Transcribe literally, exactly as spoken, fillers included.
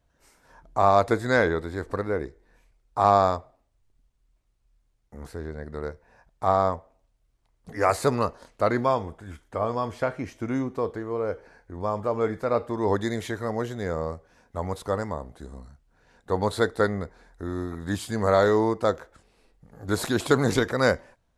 A teď ne, jo, teď je v prdeli. A musím, že někdo jde. A já jsem, tady mám, tady mám šachy, študuju to, ty vole, mám tamhle literaturu, hodiny, všechno možný, jo. Na Mocka nemám, ty vole. To Mocek ten, když s ním hraju, tak vždycky ještě mě řekne,